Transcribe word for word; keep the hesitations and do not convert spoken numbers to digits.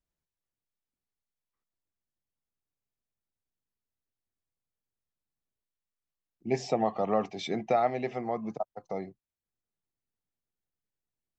لسه ما قررتش. انت عامل ايه في المواد بتاعتك طيب؟